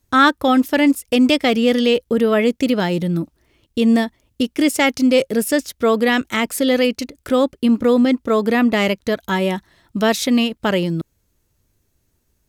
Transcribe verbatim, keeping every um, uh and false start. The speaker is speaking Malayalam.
ആ കോൺഫറൻസ് എന്റെ കരിയറിലെ ഒരു വഴിത്തിരിവായിരുന്നു. ഇന്ന് ഇക്രിസാറ്റിന്റെ research programme accelerated crop improvement programme director ആയ വർഷനെ പറയുന്നു.